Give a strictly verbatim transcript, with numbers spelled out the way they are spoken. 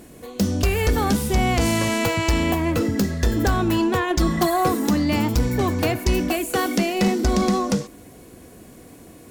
Dominado por mulher, porque fiquei sabendo.